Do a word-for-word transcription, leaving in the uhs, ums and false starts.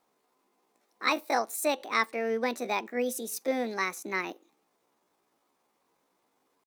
I felt sick after we went to that greasy spoon last night.